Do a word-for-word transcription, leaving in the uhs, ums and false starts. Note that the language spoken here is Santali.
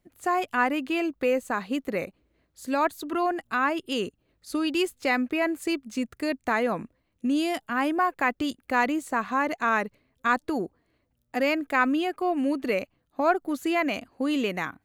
ᱢᱤᱛ ᱥᱟᱭ ᱟᱨᱮᱜᱮᱞ ᱯᱮ ᱥᱟᱹᱦᱤᱛ ᱨᱮ ᱥᱞᱚᱴᱥᱵᱨᱳᱱ ᱟᱭ ᱮ ᱥᱩᱭᱰᱤᱥ ᱪᱟᱢᱯᱤᱭᱚᱱᱥᱤᱯ ᱡᱤᱛᱠᱟᱹᱨ ᱛᱟᱭᱚᱢ, ᱱᱤᱭᱟᱹ ᱟᱭᱢᱟ ᱠᱟᱹᱴᱤᱡ ᱠᱟᱹᱨᱤ ᱥᱟᱦᱟᱨ ᱟᱨ ᱟᱹᱛᱩ ᱨᱮᱱ ᱠᱟᱹᱢᱤᱭᱟᱹ ᱠᱚ ᱢᱩᱫᱽᱨᱮ ᱦᱚᱲ ᱠᱩᱥᱤᱭᱟᱱ ᱮ ᱦᱩᱭ ᱞᱮᱱᱟ ᱾